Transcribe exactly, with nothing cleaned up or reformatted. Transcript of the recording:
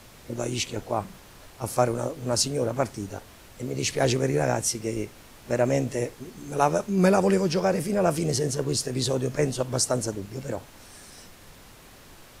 da Ischia qua a fare una, una signora partita, e mi dispiace per i ragazzi che veramente me la, me la volevo giocare fino alla fine senza questo episodio, penso abbastanza dubbio, però